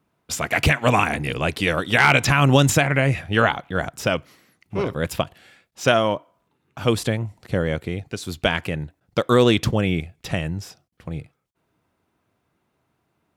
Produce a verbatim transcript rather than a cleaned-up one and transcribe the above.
It's like, I can't rely on you. Like you're, you're out of town one Saturday, you're out, you're out. So whatever, hmm. it's fine. So hosting karaoke. This was back in the early twenty tens, twenty